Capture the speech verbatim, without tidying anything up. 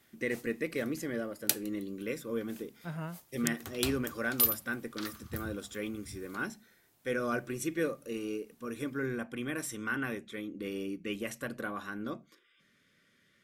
interpreté que a mí se me da bastante bien el inglés. Obviamente me he ido mejorando bastante con este tema de los trainings y demás. Pero al principio, eh, por ejemplo, la primera semana de, train, de, de ya estar trabajando,